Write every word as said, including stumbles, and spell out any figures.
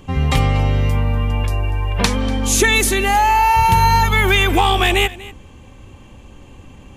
Chasing every woman in